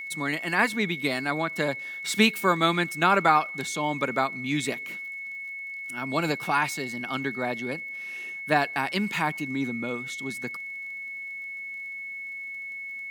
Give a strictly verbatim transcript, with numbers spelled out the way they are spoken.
this morning. And as we begin, I want to speak for a moment, not about the psalm, but about music. Um, one of the classes in undergraduate that uh, impacted me the most was the